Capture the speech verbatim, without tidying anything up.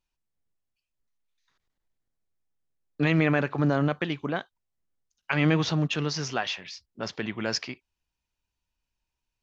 Me- Mira, me recomendaron una película. A mí me gustan mucho los slashers, las películas que